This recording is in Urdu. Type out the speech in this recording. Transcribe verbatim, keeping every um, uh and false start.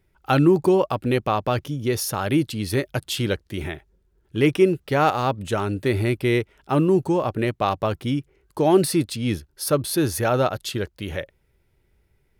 انو کو اپنے پاپا کی یہ ساری چیزیں اچھی لگتی ہیں، لیکن کیا آپ جانتے ہیں کہ انو کو اپنے پاپا کی کون سی چیز سب سے زیادہ اچھی لگتی ہے؟